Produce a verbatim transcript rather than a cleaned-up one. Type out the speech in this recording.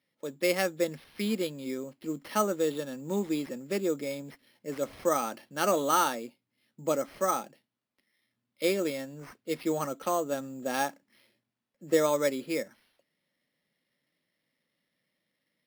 what they have been feeding you through television and movies and video games is a fraud. Not a lie, but a fraud. Aliens, if you want to call them that, they're already here.